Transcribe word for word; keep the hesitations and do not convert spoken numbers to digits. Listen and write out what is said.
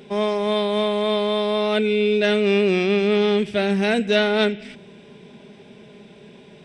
ضالا فهدى